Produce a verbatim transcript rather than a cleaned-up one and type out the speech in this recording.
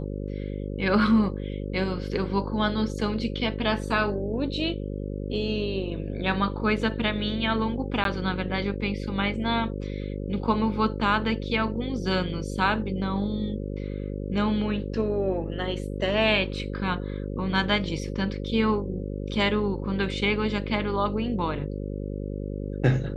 Eu, eu, eu vou com a noção de que é para a saúde e é uma coisa para mim a longo prazo. Na verdade, eu penso mais na, no como eu vou estar daqui a alguns anos, sabe? Não, não muito na estética ou nada disso. Tanto que eu quero, quando eu chego, eu já quero logo ir embora.